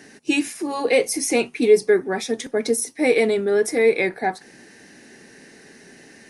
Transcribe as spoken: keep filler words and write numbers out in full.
He flew it to Saint Petersburg, Russia to participate in a military aircraft competition.